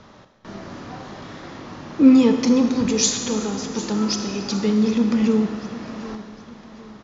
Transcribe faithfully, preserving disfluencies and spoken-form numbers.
нет ты не будешь сто раз потому что я тебя не люблю